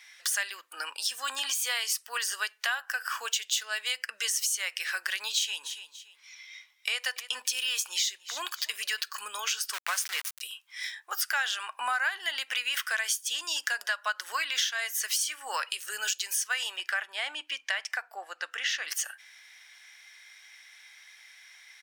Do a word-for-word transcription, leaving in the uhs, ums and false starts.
абсолютным. Его нельзя использовать так, как хочет человек, без всяких ограничений. Этот интереснейший пункт ведет к множеству последствий. Вот скажем, моральна ли прививка растений, когда подвой лишается всего и вынужден своими корнями питать какого-то пришельца?